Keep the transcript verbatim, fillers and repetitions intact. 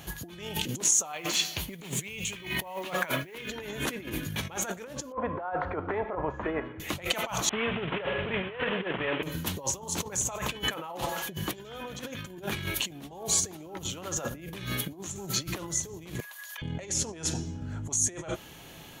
o link do site e do vídeo do qual eu acabei de me referir. Mas a grande novidade que eu tenho para você é que a partir do dia primeiro de dezembro nós vamos começar aqui no canal o plano de leitura que Monsenhor Jonas Habib nos indica no seu livro. É isso mesmo, você vai